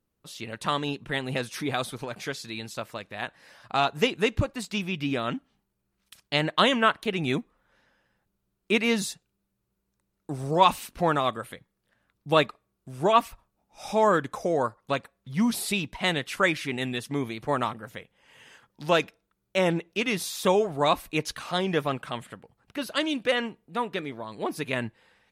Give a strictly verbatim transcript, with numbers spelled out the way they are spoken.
You know, Tommy apparently has a treehouse with electricity and stuff like that. Uh, they, they put this D V D on, and I am not kidding you. It is rough pornography. Like, rough, hardcore, like, you see penetration in this movie, pornography. Like, and it is so rough, it's kind of uncomfortable. Because, I mean, Ben, don't get me wrong, once again,